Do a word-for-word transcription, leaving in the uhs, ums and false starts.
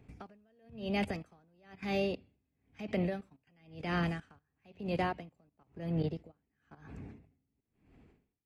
เอาเป็นว่าเรื่องนี้เนี่ยจันขออนุญาตให้ให้เป็นเรื่องของทนายนิด้านะคะให้พี่นิด้าเป็นคนตอบเรื่องนี้ดีกว่านะคะ